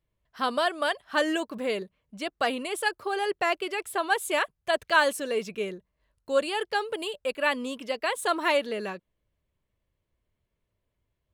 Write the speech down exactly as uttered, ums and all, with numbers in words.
हमर मन हल्लुक भेल जे पहिनेसँ खोलल पैकेजक समस्या तत्काल सुलझि गेल। कोरियर कम्पनी एकरा नीक जकाँ सम्हारि लेलक।